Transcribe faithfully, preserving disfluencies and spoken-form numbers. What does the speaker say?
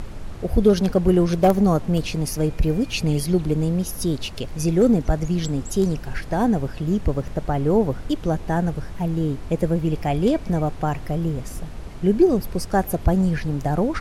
У художника были уже давно отмечены свои привычные излюбленные местечки – зеленые подвижные тени каштановых, липовых, тополевых и платановых аллей этого великолепного парка леса. Любил он спускаться по нижним дорожкам